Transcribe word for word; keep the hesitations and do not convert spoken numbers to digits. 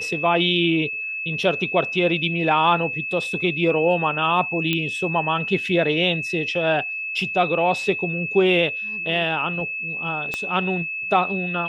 se vai in certi quartieri di Milano piuttosto che di Roma, Napoli, insomma, ma anche Firenze, cioè città grosse comunque eh, hanno, uh, hanno un ta- una,